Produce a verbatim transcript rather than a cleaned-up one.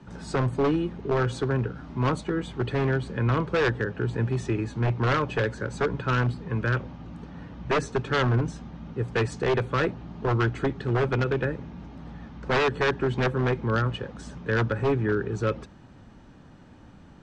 Some flee or surrender. Monsters, retainers, and non-player characters, N P Cs, make morale checks at certain times in battle. This determines if they stay to fight or retreat to live another day. Player characters never make morale checks. Their behavior is up to